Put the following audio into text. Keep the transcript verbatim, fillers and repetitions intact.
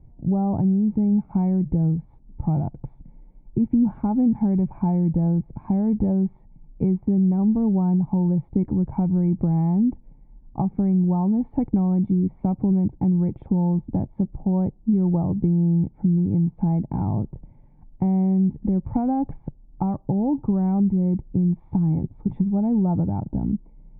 Well, I'm using Higher Dose products. If you haven't heard of Higher Dose, Higher Dose is the number one holistic recovery brand, offering wellness technology, supplements, and rituals that support your well-being from the inside out. And their products are all grounded in science, which is what I love about them.